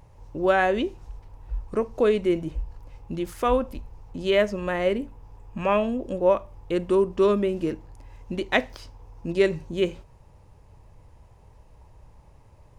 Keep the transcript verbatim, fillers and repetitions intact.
waawi rokkoyde ndi ndi fawti yeeso maari mawngo ngo e dow doomel ngel ndi acci ngel yehi